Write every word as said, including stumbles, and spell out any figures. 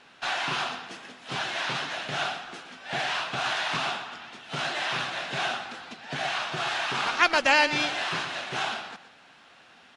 محمد هاني